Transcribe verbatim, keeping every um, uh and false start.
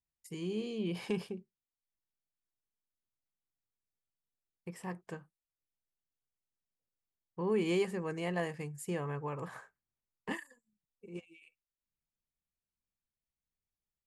Sí, exacto. Uy, ella se ponía en la defensiva, me acuerdo. Y